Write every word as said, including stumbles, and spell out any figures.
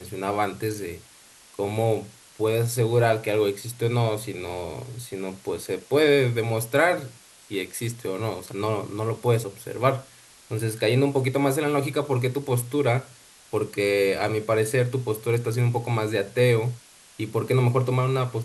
mencionaba antes de cómo puedes asegurar que algo existe o no, si no, si no pues se puede demostrar si existe o no, o sea, no, no lo puedes observar. Entonces, cayendo un poquito más en la lógica, ¿por qué tu postura? Porque a mi parecer tu postura está siendo un poco más de ateo, y por qué no mejor tomar una postura